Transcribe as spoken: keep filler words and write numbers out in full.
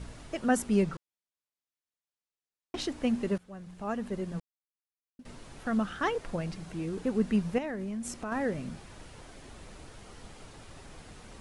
It must be a great. I should think that if one thought of it in the from a high point of view, it would be very inspiring.